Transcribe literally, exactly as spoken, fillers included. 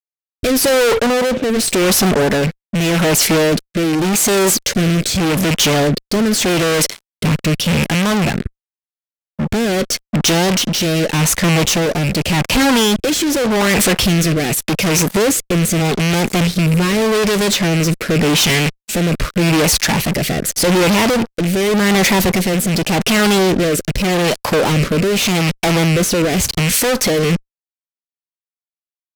And so, in order to restore some order, Mayor Hartsfield releases twenty-two of the jailed demonstrators, Doctor K among them. But Judge J. Oscar Mitchell of DeKalb County issues a warrant for King's arrest because this incident meant that he violated the terms of probation from a previous traffic offense. So he had had a very minor traffic offense in DeKalb County, was apparently quote on probation, and then this arrest in Fulton